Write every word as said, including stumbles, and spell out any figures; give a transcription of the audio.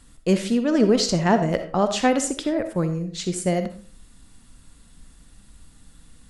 "If you really wish to have it, I'll try to secure it for you," she said.